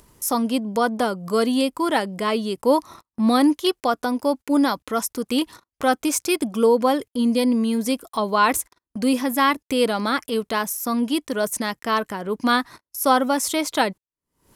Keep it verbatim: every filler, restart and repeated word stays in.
सङ्गीतबद्ध गरिएको र गाइएको मन की पतङ्गको पुनः प्रस्तुति प्रतिष्ठित ग्लोबल इन्डियन म्युजिक अवार्ड्स दुई हजार तेह्रमा एउटा सङ्गीत रचनाकारका रूपमा सर्वश्रेष्ठ